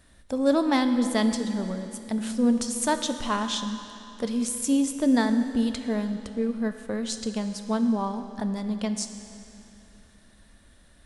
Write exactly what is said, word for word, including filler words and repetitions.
The little man resented her words and flew into such a passion that he seized the nun, beat her, and threw her first against one wall and then against